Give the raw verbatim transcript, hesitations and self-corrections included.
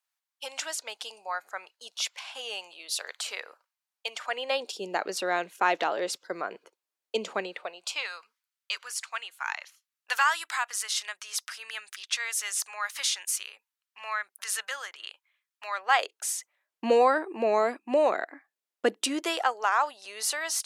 Hinge was making more from each paying user, too. In twenty nineteen, that was around five dollars per month. In twenty twenty-two, it was twenty-five dollars. The value proposition of these premium features is more efficiency, more visibility, more likes, more, more, more. But do they allow users